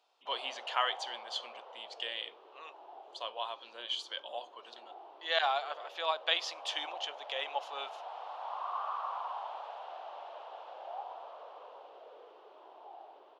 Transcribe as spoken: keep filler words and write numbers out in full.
but he's a character in this Hundred Thieves game. Mm. It's like, what happens then? It's just a bit awkward, isn't it? Yeah, I, I feel like basing too much of the game off of